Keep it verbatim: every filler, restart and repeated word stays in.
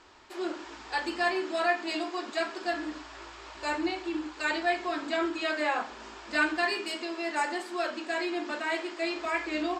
अधिकारी द्वारा ठेलों को जब्त कर, करने की कार्रवाई को अंजाम दिया गया। जानकारी देते हुए राजस्व अधिकारी ने बताया कि कई बार ठेलों